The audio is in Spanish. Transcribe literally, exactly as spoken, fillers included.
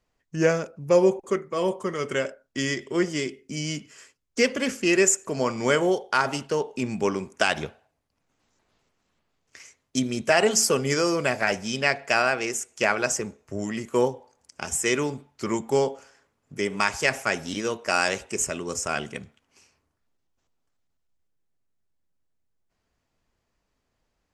Ya, vamos con, vamos con otra. Eh, oye, ¿y qué prefieres como nuevo hábito involuntario? ¿Imitar el sonido de una gallina cada vez que hablas en público? ¿Hacer un truco de magia fallido cada vez que saludas a alguien?